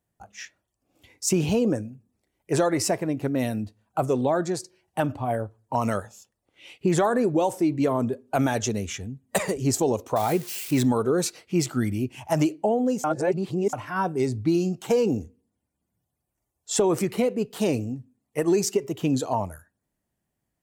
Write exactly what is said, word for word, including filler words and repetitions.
much. See, Haman is already second in command of the largest empire on earth. He's already wealthy beyond imagination. He's full of pride. He's murderous. He's greedy. And the only thing that he can have is being king. So if you can't be king, at least get the king's honor.